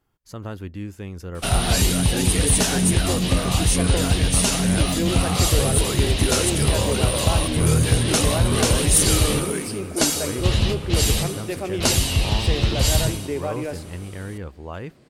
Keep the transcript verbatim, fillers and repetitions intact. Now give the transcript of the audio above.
Sometimes we do things that are in any area of life.